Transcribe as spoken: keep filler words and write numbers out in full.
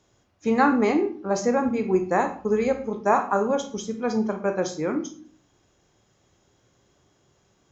Finalment, la seva ambigüitat podria portar a dues possibles interpretacions.